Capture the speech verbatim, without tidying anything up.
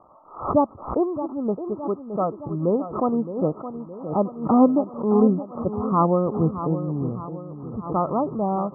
Step into the mystic which starts May twenty-sixth and unleash the power within you. To start right now,